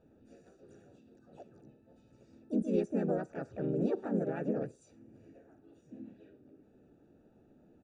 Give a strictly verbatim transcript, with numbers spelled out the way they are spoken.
Интересная была сказка, мне понравилась.